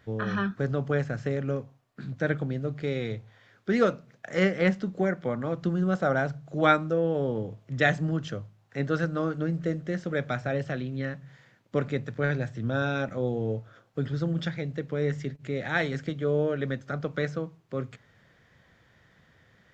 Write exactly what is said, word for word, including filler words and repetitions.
Ajá. pues no puedes hacerlo. Te recomiendo que, pues digo, e- es, tu cuerpo, ¿no? Tú mismo sabrás cuándo ya es mucho. Entonces no, no intentes sobrepasar esa línea porque te puedes lastimar o, o incluso mucha gente puede decir que, ay, es que yo le meto tanto peso porque